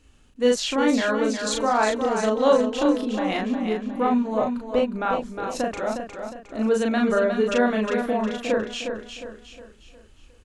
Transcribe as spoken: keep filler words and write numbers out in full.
This Shriner was described as a low, chunky man with grum look, big mouth, et cetera, and was a member of the German Reformed Church.